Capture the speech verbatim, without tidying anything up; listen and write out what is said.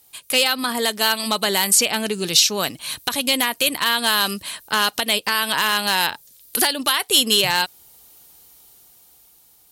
Kaya mahalagang mabalanse ang regulasyon. Pakinggan natin ang um, uh, panay ang ang uh, talumpati ni uh,